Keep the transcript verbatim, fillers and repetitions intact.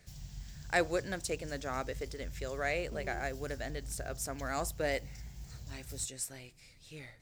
I wouldn't have taken the job if it didn't feel right. Like, mm-hmm. I, I would have ended up somewhere else, but life was just like, here,